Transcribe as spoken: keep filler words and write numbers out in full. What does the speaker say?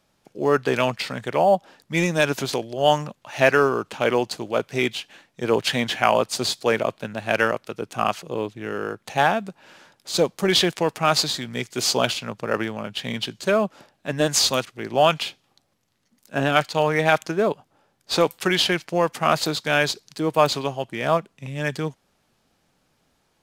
or they don't shrink at all, meaning that if there's a long header or title to a web page, it'll change how it's displayed up in the header up at the top of your tab. So pretty straightforward process. You make the selection of whatever you want to change it to, and then select relaunch, and that's all you have to do. So pretty straightforward process, guys. I do hope I was able to help you out, and I do